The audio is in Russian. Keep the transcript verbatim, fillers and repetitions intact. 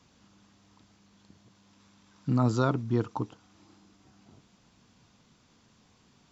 назар беркут